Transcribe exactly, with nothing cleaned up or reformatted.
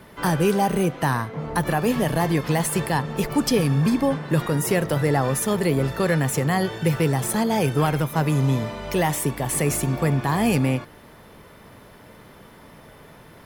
Adela Reta. A través de Radio Clásica, escuche en vivo los conciertos de la Voz-Odre y el Coro Nacional desde la Sala Eduardo Fabini. Clásica seiscientos cincuenta A M.